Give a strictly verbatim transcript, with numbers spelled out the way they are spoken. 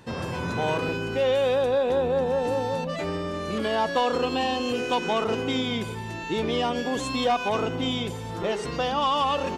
¿Por qué me atormento por ti y mi angustia por ti es peor